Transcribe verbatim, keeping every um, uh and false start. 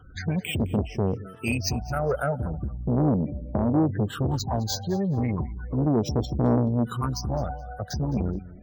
traction control, A C power output, room, audio controls on steering wheel, audio system in your car slot, auxiliary,